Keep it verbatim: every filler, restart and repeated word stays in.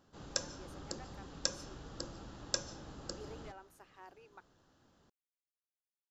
biasanya kan kami isi piring dalam sehari mak